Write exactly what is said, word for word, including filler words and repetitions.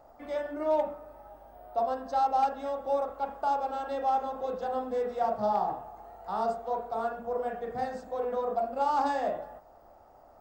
के अनुरूप तमंचाबाजियों को और कट्टा बनाने वालों को जन्म दे दिया था। आज तो कानपुर में डिफेंस कॉरिडोर बन रहा है।